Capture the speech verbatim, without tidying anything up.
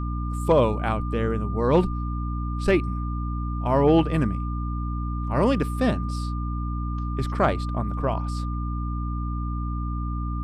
foe out there in the world, Satan, our old enemy. Our only defense is Christ on the cross.